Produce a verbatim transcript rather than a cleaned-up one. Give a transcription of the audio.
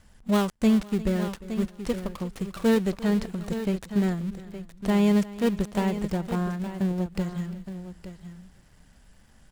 While Saint Hubert with difficulty cleared the tent of the faked men, Diana stood beside the divan and looked at him.